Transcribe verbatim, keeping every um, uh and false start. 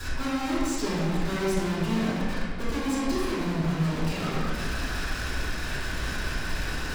I understand that there is an idea, but there is a different one behind the counter.